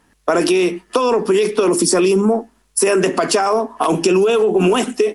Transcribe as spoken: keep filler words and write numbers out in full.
para que todos los proyectos del oficialismo sean despachados, aunque luego, como este,